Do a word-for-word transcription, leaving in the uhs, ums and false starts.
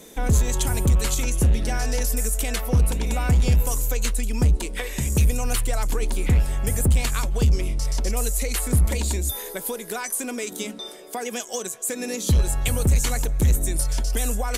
Just trying to get the cheese, to be honest. Niggas can't afford to be lying. Fuck fake it till you make it. Even on a scale I break it. Niggas can't outweigh me. And all it takes is patience. Like forty Glocks in the making. Five even orders, sending in shooters. In rotation like the Pistons. Brand new wallet.